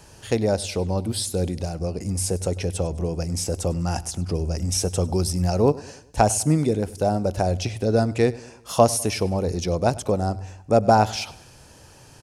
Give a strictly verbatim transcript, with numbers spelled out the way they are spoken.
خیلی از شما دوست دارید در واقع این سه تا کتاب رو و این سه تا متن رو و این سه تا گزینه رو. تصمیم گرفتم و ترجیح دادم که خواست شما رو اجابت کنم و بخش